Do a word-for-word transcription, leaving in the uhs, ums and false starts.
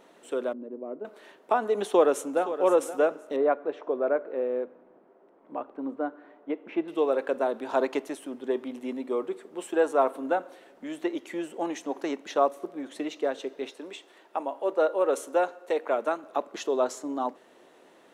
söylemleri vardı. Pandemi sonrasında, sonrasında orası da e, yaklaşık olarak e, baktığımızda yetmiş yedi dolara kadar bir hareketi sürdürebildiğini gördük. Bu süre zarfında yüzde iki yüz on üç nokta yetmiş altılık bir yükseliş gerçekleştirmiş. Ama o da orası da tekrardan altmış dolar sınırının altında.